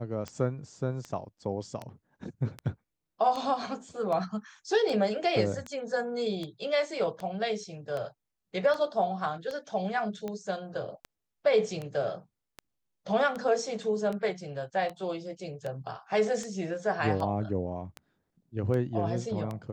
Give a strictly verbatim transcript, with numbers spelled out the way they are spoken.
那个生生少粥少。哦，是吗？所以你们应该也是对，竞争力，应该是有同类型的，也不要说同行，就是同样出身的背景的，同样科系出身背景的，在做一些竞争吧？还是是其实是还有啊好的？有啊，也会也哦，还是是同样有。科